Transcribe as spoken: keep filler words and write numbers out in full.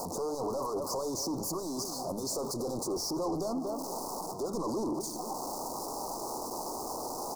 comparing or whatever, and Clay shooting threes, and they start to get into a shootout with them, they're going to lose.